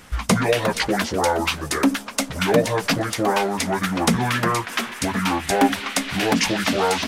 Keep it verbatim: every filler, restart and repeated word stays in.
We all have twenty-four hours in a day. We all have twenty-four hours, whether you're a millionaire, whether you're a bum, you all have twenty-four hours